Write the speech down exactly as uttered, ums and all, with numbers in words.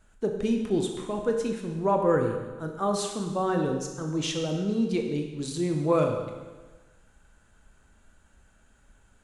the people's property from robbery and us from violence, and we shall immediately resume work.